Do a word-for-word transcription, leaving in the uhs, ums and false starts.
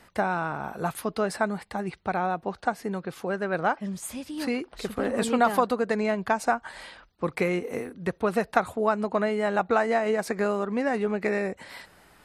Está, la foto esa no está disparada a posta, sino que fue de verdad. ¿En serio? Sí, que fue, es una foto que tenía en casa porque eh, después de estar jugando con ella en la playa, ella se quedó dormida y yo me quedé